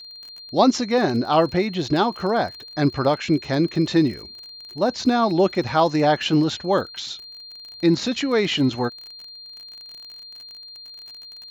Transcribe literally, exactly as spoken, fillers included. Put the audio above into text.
Once again, our page is now correct and production can continue. Let's now look at how the action list works. In situations where